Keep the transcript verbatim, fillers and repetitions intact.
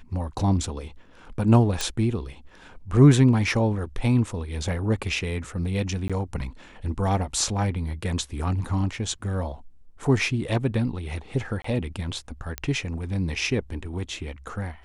more clumsily, but no less speedily, bruising my shoulder painfully as I ricocheted from the edge of the opening and brought up sliding against the unconscious girl, for she evidently had hit her head against the partition within the ship into which she had crashed.